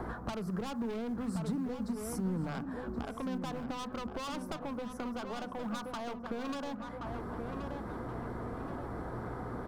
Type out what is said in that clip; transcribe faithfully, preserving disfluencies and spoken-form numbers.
para os graduandos de medicina. Para comentar então a proposta, conversamos agora com Rafael Câmara.